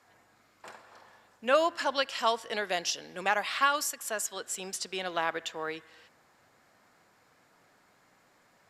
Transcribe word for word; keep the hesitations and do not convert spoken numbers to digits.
No public health intervention, no matter how successful it seems to be in a laboratory,